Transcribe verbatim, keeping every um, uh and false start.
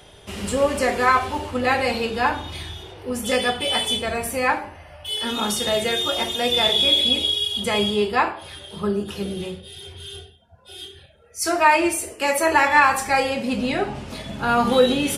जो जगह आपको खुला रहेगा उस जगह पे अच्छी तरह से आप मॉइस्चराइजर को अप्लाई करके फिर जाइएगा होली खेलने। सो गाइस, कैसा लगा आज का ये वीडियो? आ, होली